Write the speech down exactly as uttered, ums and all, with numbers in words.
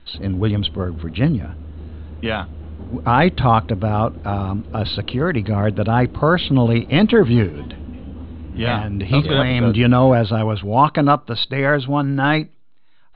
in Williamsburg, Virginia. Yeah. I talked about um, a security guard that I personally interviewed. Yeah. And he claimed, you know, as I was walking up the stairs one night,